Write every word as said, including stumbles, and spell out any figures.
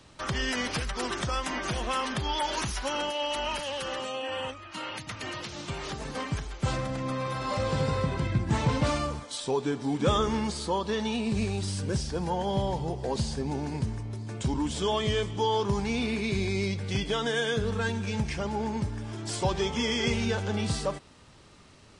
ساده بودن ساده نیست، مثل ما آسمون تو روزای بارونی دیدن رنگین کمون. سادگی یعنی صف